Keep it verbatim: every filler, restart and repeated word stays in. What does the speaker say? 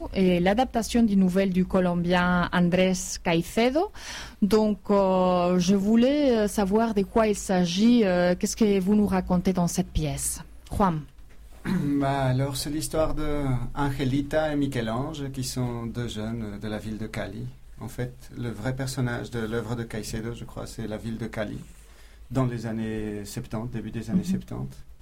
et l'adaptation du nouvel du Colombien Andrés Caicedo. Donc, euh, je voulais savoir de quoi il s'agit. Euh, qu'est-ce que vous nous racontez dans cette pièce, Juan? Bah, alors, c'est l'histoire de Angelita et Michel-Ange, qui sont deux jeunes de la ville de Cali. En fait, le vrai personnage de l'œuvre de Caicedo, je crois, c'est la ville de Cali, dans les années soixante-dix, début des années mm-hmm. soixante-dix.